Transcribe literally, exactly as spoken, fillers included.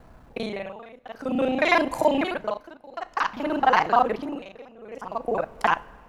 ปีเลยนะเว้ยแต่คือมึงก็ยังคงไม่หยุดลบคือกูก็จัดให้มึงมาหลายรอบโดยที่มึงเองก็ยังรู้ด้วยซ้ำว่ากูแบบจัด